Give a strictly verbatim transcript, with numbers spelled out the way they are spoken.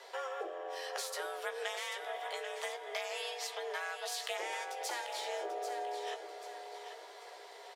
I still remember in the days when I was scared to touch you.